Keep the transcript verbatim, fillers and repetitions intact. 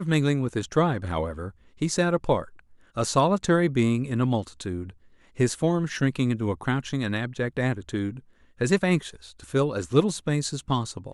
of mingling with his tribe, however, he sat apart, a solitary being in a multitude, his form shrinking into a crouching and abject attitude, as if anxious to fill as little space as possible.